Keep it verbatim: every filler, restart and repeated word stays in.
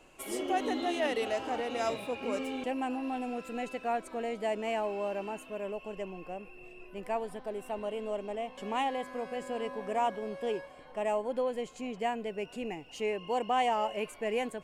Și toate tăierile care le-au făcut. Cel mai mult mă nemulțumește că alți colegi de-ai mei au rămas fără locuri de muncă din cauza că li s-au mărit normele și mai ales profesorii cu gradul întâi, care au avut douăzeci și cinci de ani de vechime și vorba aia experiență.